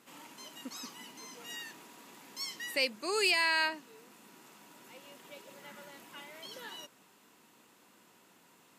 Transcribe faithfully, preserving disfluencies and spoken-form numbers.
Say booyah! Are you Jacob the Neverland Pirate? No.